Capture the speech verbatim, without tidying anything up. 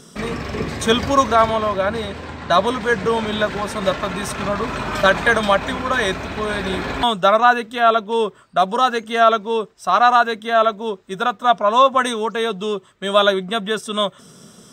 చెల్పూరు గ్రామంలో కానీ double bedroom ఇళ్ల కోసం దత్తత తీసుకున్నాడు. తట్టెడు మట్టి కూడా ఎత్తిపోయి ధన రాజకీయాలకు, డబ్బు రాజకీయాలకు, సారా రాజకీయాలకు ఇతరత్రా ప్రలోభపడి ఓటేయొద్దు మేము వాళ్ళకి విజ్ఞప్తి చేస్తున్నాం.